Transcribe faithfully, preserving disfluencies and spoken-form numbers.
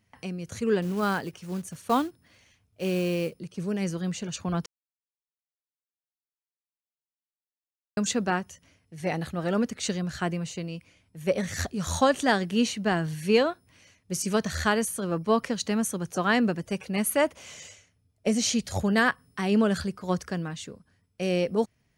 הם יתחילו לנוע לכיוון צפון, לכיוון האזורים של השכונות. יום שבת, ואנחנו הרי לא מתקשרים אחד עם השני, ויכולת להרגיש באוויר, בסביבות אחת עשרה בבוקר, שתים עשרה בצהריים, בבתי כנסת, איזושהי תכונה, האם הולך לקרות כאן משהו. ברוך